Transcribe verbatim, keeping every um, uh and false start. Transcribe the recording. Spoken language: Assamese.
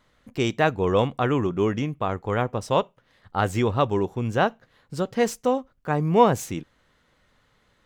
কেইটা গৰম আৰু ৰ'দৰ দিন পাৰ কৰাৰ পাছত আজি অহা বৰষুণজাক যথেষ্ট কাম্য আছিল